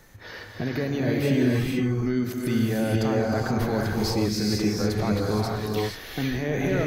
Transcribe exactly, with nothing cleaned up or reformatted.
And again, you know, if you, if you move the uh, tire back and forth, you can see it's emitting those particles. And here, here